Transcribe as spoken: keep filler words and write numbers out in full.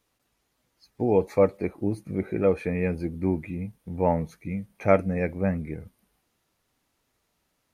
"Z półotwartych ust wychylał się język długi, wąski, czarny jak węgiel."